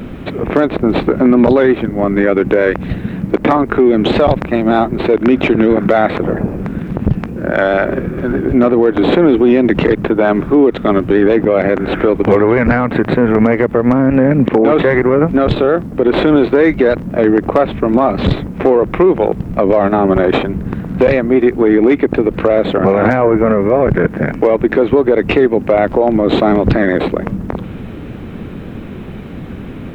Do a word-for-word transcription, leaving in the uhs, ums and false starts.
For instance, in the Malaysian one the other day, the Tangku himself came out and said, meet your new ambassador. Uh, in other words, as soon as we indicate to them who it's going to be, they go ahead and spill the beans. Well, do we announce it as soon as we make up our mind then, before no, we check it with them? No, sir. But as soon as they get a request from us for approval of our nomination, they immediately leak it to the press. Or well, then how are we going to avoid that then? Well, because we'll get a cable back almost simultaneously.